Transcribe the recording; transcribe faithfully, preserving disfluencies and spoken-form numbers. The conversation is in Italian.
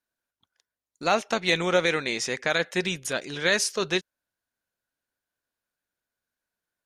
L'alta pianura veronese caratterizza il resto del